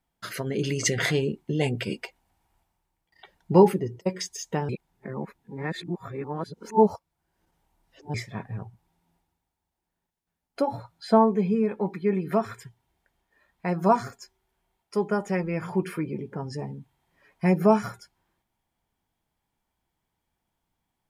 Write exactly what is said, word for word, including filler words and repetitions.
van Elise G. Lenkik. Boven de tekst staat er volgt Israël. Toch zal de Heer op jullie wachten. Hij wacht totdat hij weer goed voor jullie kan zijn. Hij wacht